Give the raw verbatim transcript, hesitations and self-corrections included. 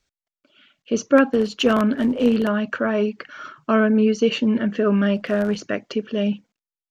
His brothers John and Eli Craig are a musician and filmmaker respectively.